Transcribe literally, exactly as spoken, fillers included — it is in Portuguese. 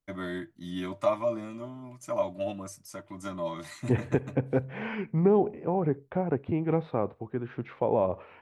Weber, e eu tava lendo, sei lá, algum romance do século dezenove. Não, olha, cara, que engraçado, porque deixa eu te falar.